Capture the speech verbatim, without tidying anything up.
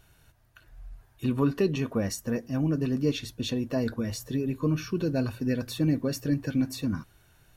Il volteggio equestre è una delle dieci specialità equestri riconosciute dalla Federazione Equestre Internazionale.